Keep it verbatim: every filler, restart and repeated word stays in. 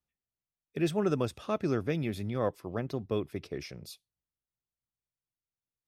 It is one of the most popular venues in Europe for rental boat vacations.